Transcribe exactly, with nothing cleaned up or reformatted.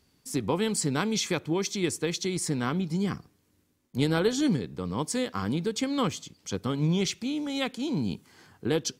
bowiem synami światłości jesteście i synami dnia. Nie należymy do nocy ani do ciemności. Przeto nie śpijmy jak inni, lecz